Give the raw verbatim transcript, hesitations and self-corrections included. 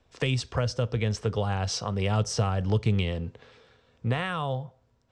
face pressed up against the glass on the outside looking in. Now